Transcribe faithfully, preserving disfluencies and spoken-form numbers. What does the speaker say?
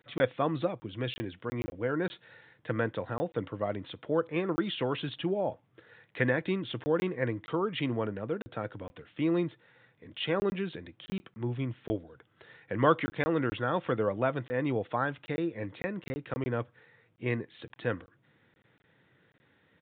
a thumbs up, whose mission is bringing awareness to mental health and providing support and resources to all, connecting, supporting, and encouraging one another to talk about their feelings and challenges and to keep moving forward. And mark your calendars now for their eleventh annual five K and ten K coming up in September.